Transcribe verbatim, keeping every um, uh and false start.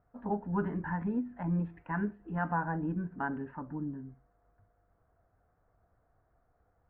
Druck wurde in Paris ein nicht ganz ehrbarer Lebenswandel verbunden.